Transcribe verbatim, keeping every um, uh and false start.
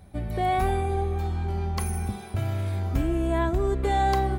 你要的